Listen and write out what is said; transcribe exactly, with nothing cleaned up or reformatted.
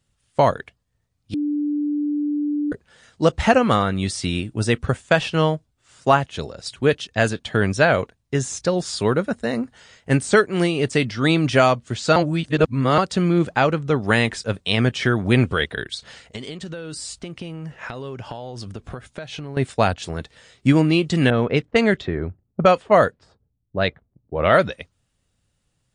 fart. Lapedomon, you see, was a professional flatulist, which, as it turns out, is still sort of a thing, and certainly it's a dream job for some we did to move out of the ranks of amateur windbreakers and into those stinking, hallowed halls of the professionally flatulent. You will need to know a thing or two about farts. Like, what are they?